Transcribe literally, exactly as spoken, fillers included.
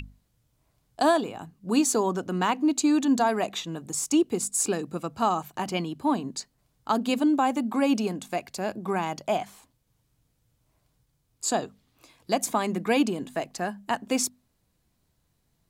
Earlier, we saw that the magnitude and direction of the steepest slope of a path at any point are given by the gradient vector grad f. So, let's find the gradient vector at this.